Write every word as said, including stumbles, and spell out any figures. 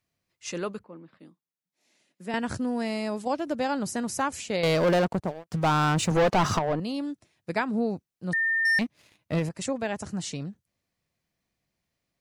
שלא בכל מחיר. ואנחנו uh, עוברות לדבר על נושא נוסף שעולה לכותרות בשבועות האחרונים, וגם הוא נושא uh, וקשור ברצח נשים.